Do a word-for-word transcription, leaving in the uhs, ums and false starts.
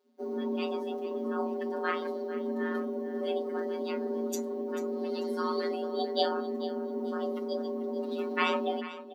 มันแค่จะสิเป็นเราเป็นตัวไว้ตัวไว้มาเรื่องนี้คนมันยังมันมันยังซ้อมมาเลยนิดเดียวนิดเดียวคอยอีกอีกแค่แป๊บเดียว